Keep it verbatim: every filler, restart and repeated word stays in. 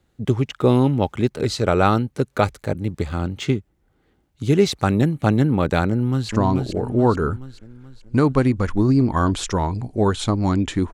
دۅہٕچ کٲم مۅکلِتھ ٲسۍ رلان تہٕ کتھ کرنہِ بیہان چھِ ییلہِ ٲسۍ پنہٕ نٮ۪ن مٲدانن منز